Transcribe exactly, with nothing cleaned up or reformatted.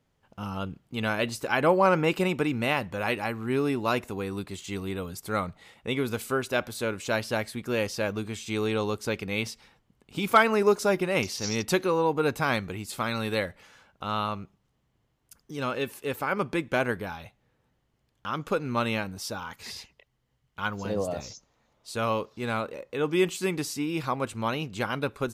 Um, you know, I just I don't want to make anybody mad, but I I really like the way Lucas Giolito is thrown. I think it was the first episode of Shy Sox Weekly. I said Lucas Giolito looks like an ace. He finally looks like an ace. I mean, it took a little bit of time, but he's finally there. Um, you know, if if I'm a big better guy, I'm putting money on the Sox on Wednesday. So, you know, it'll be interesting to see how much money Jonda puts